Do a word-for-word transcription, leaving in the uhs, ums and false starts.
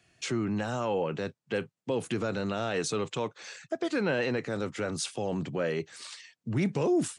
true now that that both Devon and I sort of talk a bit in a in a kind of transformed way. We both